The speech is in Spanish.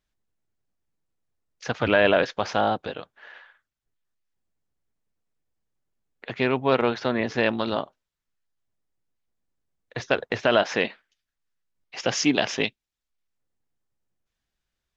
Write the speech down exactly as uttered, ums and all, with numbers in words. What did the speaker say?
Esa fue la de la vez pasada, pero ¿a qué grupo de rock estadounidense démoslo? Esta, esta la sé. Esta sí la sé.